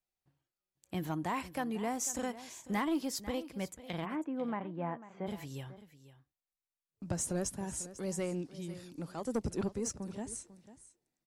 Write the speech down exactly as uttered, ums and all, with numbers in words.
En vandaag kan u luisteren naar een gesprek met Radio Maria Servië. Beste luisteraars, wij zijn hier nog altijd op het Europees Congres.